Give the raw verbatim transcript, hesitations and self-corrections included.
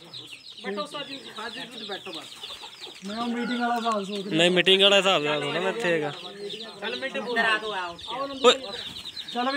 बैठो साजी साजी दूध बैठो बस मैं मीटिंग वाला हिसाब सोच रहा नहीं मीटिंग वाला हिसाब थोड़ा ना इत्थे हैगा चल मिनट पूरा करा दो आओ चलो